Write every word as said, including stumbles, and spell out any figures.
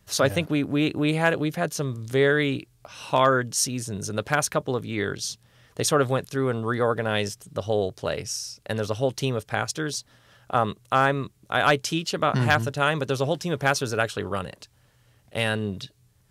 So yeah. I think we, we, we had we've had some very hard seasons in the past couple of years. They sort of went through and reorganized the whole place, and there's a whole team of pastors. Um, I'm I, I teach about mm-hmm. half the time, but there's a whole team of pastors that actually run it, and